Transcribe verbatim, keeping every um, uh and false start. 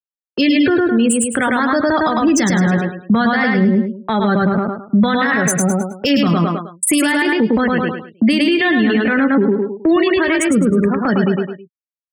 ଇଲଟୁଟମିଶ କ୍ରମାଗତ ଅଭିଯାନରେ ବଦାୟୁଁ, ଅବଧ, ବନାରସ ଏବଂ ଶିୱାଲିକ ଉପରେ ଦିଲ୍ଲୀର ନିୟନ୍ତ୍ରଣକୁ ପୁଣି ଥରେ ସୁଦୃଢ଼ କରିବେ।